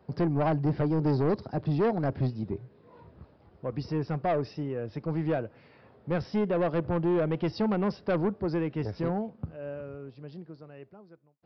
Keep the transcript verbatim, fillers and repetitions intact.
le moral défaillant des autres. À plusieurs, on a plus d'idées. Bon, puis c'est sympa aussi, c'est convivial. Merci d'avoir répondu à mes questions. Maintenant, c'est à vous de poser des questions. Euh, J'imagine que vous en avez plein. Vous êtes nombreux.